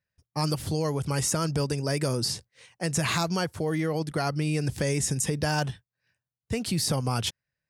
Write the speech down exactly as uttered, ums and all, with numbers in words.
on the floor with my son building Legos, and to have my four-year-old grab me in the face and say, Dad, thank you so much.